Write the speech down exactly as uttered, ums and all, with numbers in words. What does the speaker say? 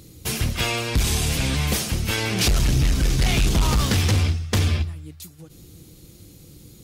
Now you do what